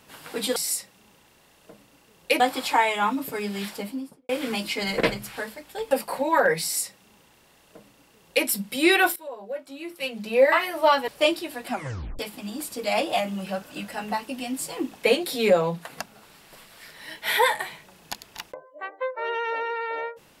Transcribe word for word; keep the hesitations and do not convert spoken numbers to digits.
Would you like to try it on before you leave Tiffany's today to make sure that it fits perfectly? Of course. It's beautiful. What do you think, dear? I love it. Thank you for coming to Tiffany's today, and we hope you come back again soon. Thank you.